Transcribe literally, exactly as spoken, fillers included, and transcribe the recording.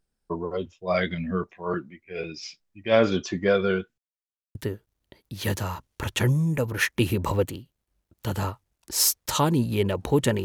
a red flag on her part because you guys are together. यदा प्रचण्डवृष्टिः भवति तदा स्थानीयेन भोजनेन